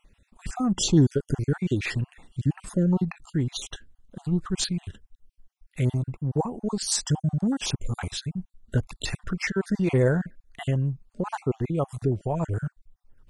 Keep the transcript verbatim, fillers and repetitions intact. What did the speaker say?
we found too that the variation uniformly decreased as we proceeded. And what was still more surprising, that the temperature of the air and, luckily, of the water